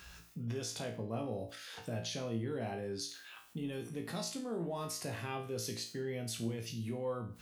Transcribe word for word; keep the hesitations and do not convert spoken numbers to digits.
this type of level that Shelly you're at is, you know, the customer wants to have this experience with your